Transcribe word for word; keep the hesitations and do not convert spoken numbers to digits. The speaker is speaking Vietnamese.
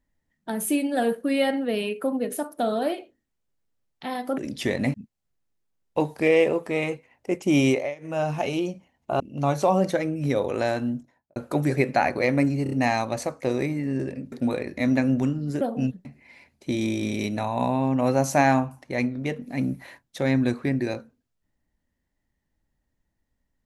À, xin lời khuyên về công việc sắp tới. À, có. Tự chuyện ấy. Ok, ok. Thế thì em ờ, hãy ờ, nói rõ hơn cho anh hiểu là ờ, công việc hiện tại của em đang như thế nào và sắp tới việc mới em đang muốn giữ Được. thì nó nó ra sao thì anh biết anh cho em lời khuyên được.